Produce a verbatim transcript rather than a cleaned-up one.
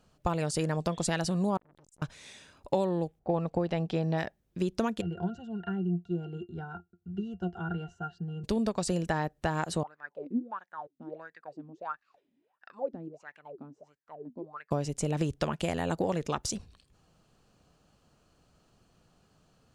paljon siinä, mutta onko siellä sun nuoruudessa ollut, kun kuitenkin viittomakieli on se sun äidinkieli ja viitot arjessasi, niin tuntuiko siltä, että sua oli vaikea ymmärtää, tai löytyykö semmoisia muita ihmisiä, kenen kanssa sitten kommunikoisit sillä viittomakielellä, kun olit lapsi?